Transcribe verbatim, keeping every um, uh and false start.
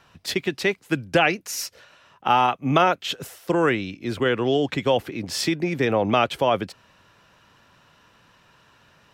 Ticketek, the dates. Uh, March third is where it'll all kick off in Sydney. Then on March fifth, it's